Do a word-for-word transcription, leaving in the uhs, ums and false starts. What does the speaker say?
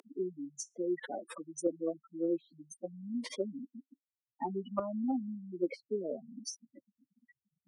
Ease daylight for the general operations, a new thing, and my men of experience.